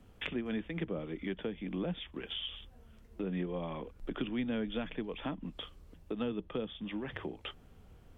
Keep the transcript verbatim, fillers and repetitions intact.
Actually, when you think about it, you're taking less risks than you are, because we know exactly what's happened. They know the person's record.